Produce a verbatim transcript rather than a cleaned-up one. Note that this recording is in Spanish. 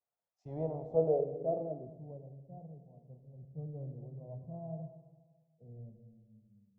Si viene un solo de guitarra, le subo a la guitarra y cuando termine el solo le vuelvo a bajar. Eh,